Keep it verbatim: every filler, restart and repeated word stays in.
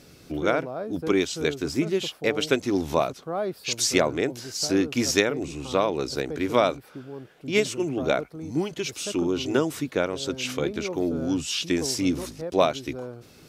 lugar, o preço destas ilhas é bastante elevado, especialmente se quisermos usá-las em privado. E, em segundo lugar, muitas pessoas não ficaram satisfeitas com o uso extensivo de plástico.